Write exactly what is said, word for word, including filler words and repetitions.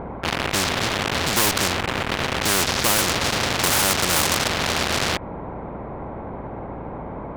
There is silence for half an hour.